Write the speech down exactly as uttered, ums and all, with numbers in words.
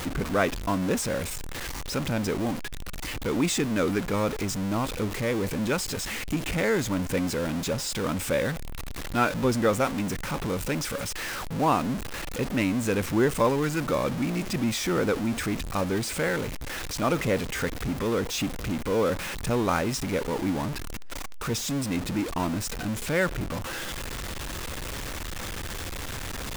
keep it right on this earth, sometimes it won't. But we should know that God is not okay with injustice. He cares when things are unjust or unfair. Now, boys and girls, that means a couple of things for us. One, it means that if we're followers of God, we need to be sure that we treat others fairly. It's not okay to trick people or cheat people or tell lies to get what we want. Christians need to be honest and fair people.